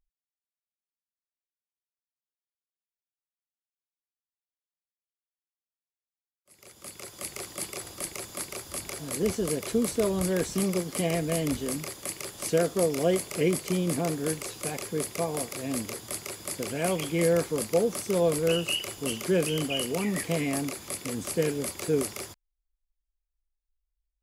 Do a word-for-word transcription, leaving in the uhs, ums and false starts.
Now, this is a two-cylinder single-cam engine, Serco Light eighteen hundreds factory power engine. The valve gear for both cylinders was driven by one cam instead of two.